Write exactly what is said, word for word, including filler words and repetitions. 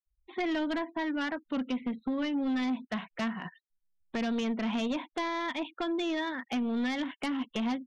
se logra salvar porque se sube en una de estas cajas. Pero mientras ella está escondida en una de las cajas, que es